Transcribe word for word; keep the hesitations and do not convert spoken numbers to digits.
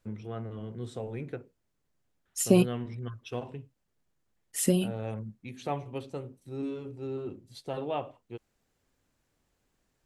Estamos lá no, no Solinka, quando Sim, andamos no shopping. sim. Um, e gostámos bastante de, de- de estar lá, porque